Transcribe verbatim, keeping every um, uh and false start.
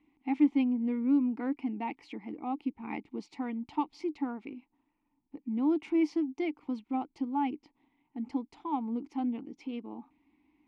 Everything in the room Girk and Baxter had occupied was turned topsy-turvy, but no trace of Dick was brought to light until Tom looked under the table.